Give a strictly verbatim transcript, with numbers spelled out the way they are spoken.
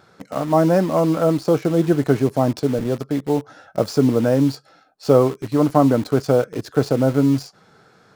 uh, my name on um, social media because you'll find too many other people of similar names. So if you want to find me on Twitter, it's Chris M. Evans.